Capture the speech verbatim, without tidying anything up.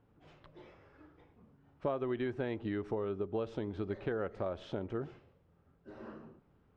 Father, we do thank you for the blessings of the Caritas Center.